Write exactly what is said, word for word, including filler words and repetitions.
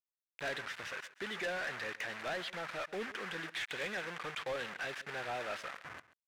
Leitungswasser ist billiger, enthält keinen Weichmacher und unterliegt strengeren Kontrollen als Mineralwasser.